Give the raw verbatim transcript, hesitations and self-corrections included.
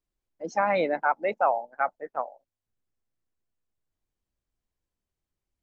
ไม่ใช่นะครับได้สองนะครับได้สอง